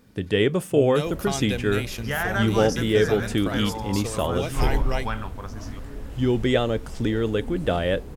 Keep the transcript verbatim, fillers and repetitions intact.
The day before no the procedure, you won't be able to eat any solid food. You'll be on a clear liquid diet,